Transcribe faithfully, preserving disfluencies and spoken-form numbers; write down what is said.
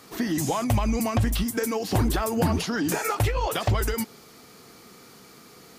Fee one man woman fi keep them know some gal want three. Them not cute. That's why them